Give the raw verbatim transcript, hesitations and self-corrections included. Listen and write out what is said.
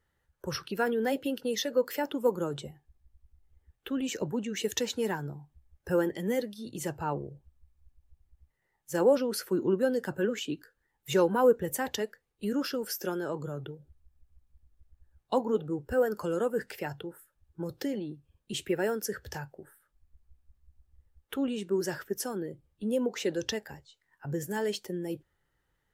poszukiwaniu najpiękniejszego kwiatu w ogrodzie. Tuliś obudził się wcześnie rano, pełen energii i zapału. Założył swój ulubiony kapelusik, wziął mały plecaczek i ruszył w stronę ogrodu. Ogród był pełen kolorowych kwiatów, motyli i śpiewających ptaków. Tuliś był zachwycony i nie mógł się doczekać, aby znaleźć ten naj...